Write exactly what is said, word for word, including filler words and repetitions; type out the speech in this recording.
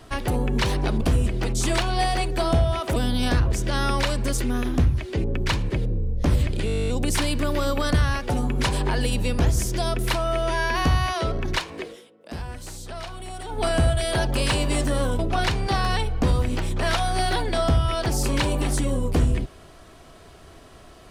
But you letting go off when your house down with a smile. You'll be sleeping with one eye closed. I leave you messed up for a while. I showed you the world and I gave you the one night, boy. Now that I know all the secrets you keep.